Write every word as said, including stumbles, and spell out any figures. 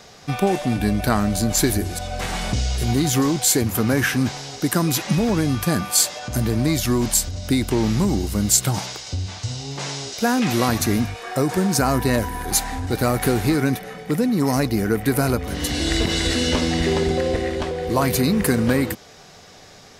important in towns and cities. In these routes, information becomes more intense, and in these routes, people move and stop. Planned lighting opens out areas that are coherent with a new idea of development. Lighting can make